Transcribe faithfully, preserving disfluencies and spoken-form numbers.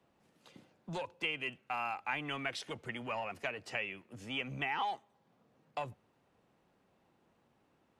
Look, David, uh, I know Mexico pretty well, and I've got to tell you, the amount of